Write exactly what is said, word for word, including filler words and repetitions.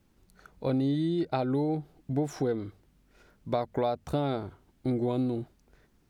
Oni yi alo bofuem ba kloa tran nguanu